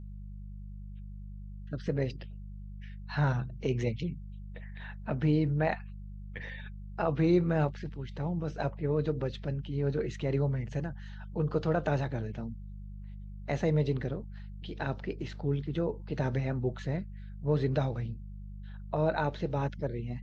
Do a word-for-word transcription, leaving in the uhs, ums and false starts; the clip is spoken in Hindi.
सबसे बेस्ट। हाँ एग्जैक्टली exactly. अभी मैं अभी मैं आपसे पूछता हूँ, बस आपके वो जो बचपन की वो जो स्कैरी मोमेंट्स है ना, उनको थोड़ा ताजा कर देता हूँ। ऐसा इमेजिन करो कि आपके स्कूल की जो किताबें हैं, बुक्स हैं, वो जिंदा हो गई और आपसे बात कर रही हैं।